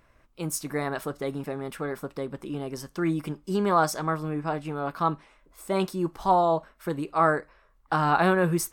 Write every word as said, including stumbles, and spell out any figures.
Instagram at Flipped Egg, you can find me on Twitter at Flipped Egg, but the E-Egg is a three. You can email us at marvel movie pod at gmail dot com. Thank you, Paul, for the art. Uh, I don't know who's